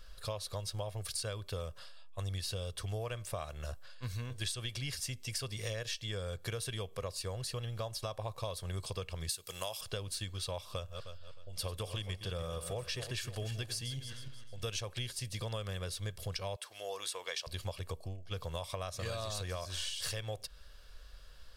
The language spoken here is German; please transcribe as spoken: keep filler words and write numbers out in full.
Ich habe es ganz am Anfang erzählt, äh, habe ich einen Tumor entfernen. Mhm. Das ist so wie gleichzeitig so die erste äh, grössere Operation, die ich mein ganzes Leben hatte, also wo ich wirklich dort musste übernachten und Zeug und Sachen. Und es halt doch ein bisschen mit der äh, Vorgeschichte ist verbunden gewesen. Und dort ist auch gleichzeitig auch noch, wenn du so mitbekommst, ah, Tumor und so, gehst du natürlich mal ein bisschen googeln und nachlesen. Ja, ist so, ja, Chemot.